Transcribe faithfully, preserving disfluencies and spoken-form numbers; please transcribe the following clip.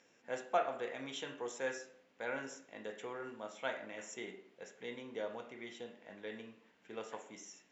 as part of the admission process parents and their children must write an essay explaining their motivation and learning philosophies